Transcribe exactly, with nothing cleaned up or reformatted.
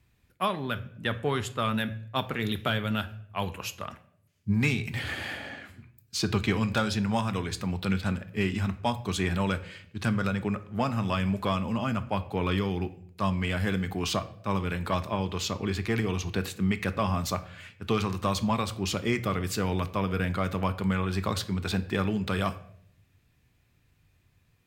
alle ja poistaa ne aprillipäivänä autostaan. Niin. Se toki on täysin mahdollista, mutta nythän ei ihan pakko siihen ole. Nythän meillä niin kuin vanhan lain mukaan on aina pakko olla joulu, tammi ja helmikuussa talvirenkaat autossa, oli se keliolosuhteet sitten mikä tahansa. Ja toisaalta taas marraskuussa ei tarvitse olla talvirenkaita, vaikka meillä olisi kaksikymmentä senttiä lunta ja